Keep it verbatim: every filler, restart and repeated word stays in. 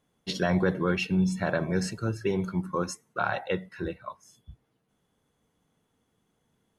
English-language versions had a musical theme composed by Ed Kelleyhouse.